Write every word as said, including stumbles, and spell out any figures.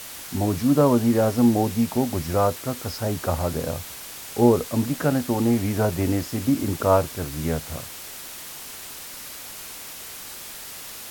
موجودہ وزیر اعظم مودی کو گجرات کا کسائی کہا گیا اور امریکہ نے تو انہیں ویزا دینے سے بھی انکار کر دیا تھا۔